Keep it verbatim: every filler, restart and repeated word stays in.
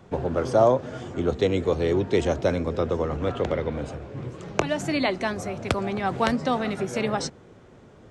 Hemos conversado y los técnicos de U T E ya están en contacto con los nuestros para comenzar. ¿Cuál va a ser el alcance de este convenio? ¿A cuántos beneficiarios va a llegar?